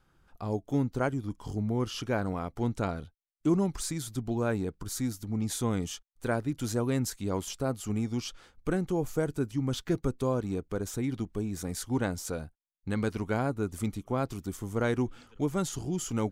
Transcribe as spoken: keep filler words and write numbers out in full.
Ao contrário do que rumores chegaram a apontar, eu não preciso de boleia, preciso de munições, terá dito Zelensky aos Estados Unidos perante a oferta de uma escapatória para sair do país em segurança. Na madrugada de vinte e quatro de fevereiro, o avanço russo na